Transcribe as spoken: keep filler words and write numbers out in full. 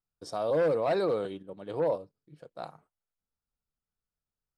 procesador o algo y lo molés vos. Y ya está.